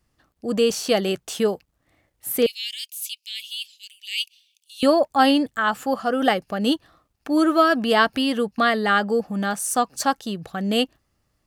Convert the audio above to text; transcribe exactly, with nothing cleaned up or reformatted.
उद्देश्यले थियो। सेवारत सिपाहीहरूलाई यो ऐन आफूहरूलाई पनि पूर्वव्यापी रूपमा लागु हुन सक्छ कि भन्ने